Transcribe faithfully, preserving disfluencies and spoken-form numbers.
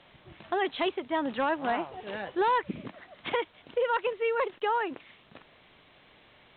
I'm going to chase it down the driveway. Oh, look! See if I can see where it's going.